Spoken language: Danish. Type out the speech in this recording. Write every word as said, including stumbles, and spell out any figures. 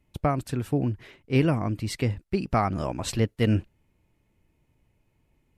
barns telefon, eller om de skal bede barnet om at slette den.